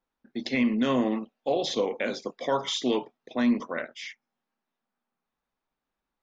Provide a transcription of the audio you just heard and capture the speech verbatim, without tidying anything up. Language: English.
It became known also as the Park Slope plane crash.